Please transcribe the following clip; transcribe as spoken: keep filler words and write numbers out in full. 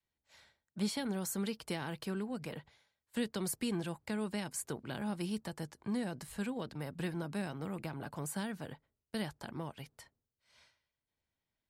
Vi känner oss som riktiga arkeologer. Förutom spinnrockar och vävstolar har vi hittat ett nödförråd med bruna bönor och gamla konserver, berättar Marit.